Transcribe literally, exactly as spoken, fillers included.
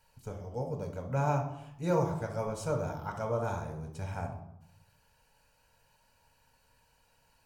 xuquuqda gabdhaha iyo wax ka qabashada caqabadaha ay wajahaan.